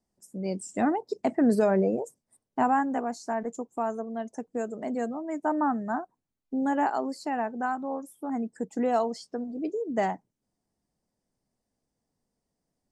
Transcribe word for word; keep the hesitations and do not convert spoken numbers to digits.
diye düşünüyorum. Ve ki hepimiz öyleyiz. Ya ben de başlarda çok fazla bunları takıyordum, ediyordum ve zamanla bunlara alışarak, daha doğrusu hani kötülüğe alıştım gibi değil de